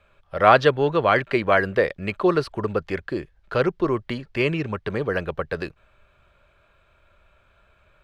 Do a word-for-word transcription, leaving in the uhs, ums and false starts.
ராஜபோக வாழ்க்கை வாழ்ந்த நிக்கோலஸ் குடும்பத்திற்கு கறுப்பு ரொட்டி, தேநீர் மட்டுமே வழங்கப்பட்டது.